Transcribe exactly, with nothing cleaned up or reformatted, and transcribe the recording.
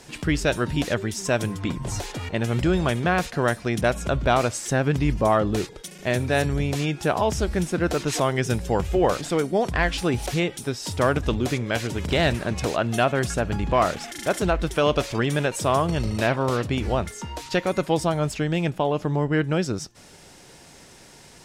each preset repeat every seven beats. And if I'm doing my math correctly, that's about a seventy bar loop. And then we need to also consider that the song is in four four, so it won't actually hit the start of the looping measures again until another seventy bars. That's enough to fill up a three minute song and never repeat once. Check out the full song on streaming and follow for more weird noises.